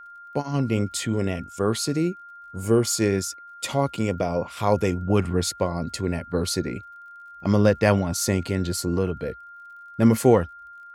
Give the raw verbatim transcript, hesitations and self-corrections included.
responding to an adversity versus talking about how they would respond to an adversity. I'm going to let that one sink in just a little bit. Number four,